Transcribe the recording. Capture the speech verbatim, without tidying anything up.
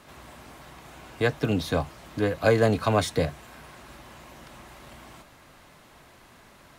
やってるんですよ。で間にかまして